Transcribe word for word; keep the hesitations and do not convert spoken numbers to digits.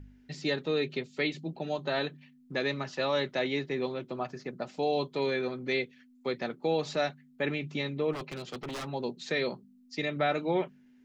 Es cierto de que Facebook como tal da demasiados detalles de dónde tomaste cierta foto, de dónde fue tal cosa, permitiendo lo que nosotros llamamos doxeo. Sin embargo,